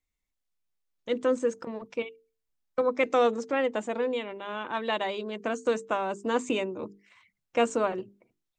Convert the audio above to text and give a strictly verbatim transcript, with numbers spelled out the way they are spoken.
Entonces, como que, como que todos los planetas se reunieron a hablar ahí mientras tú estabas naciendo, casual.